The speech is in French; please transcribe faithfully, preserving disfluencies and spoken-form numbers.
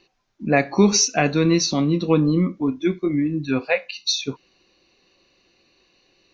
La course a donné son hydronyme aux deux communes de Recques-sur-Yon.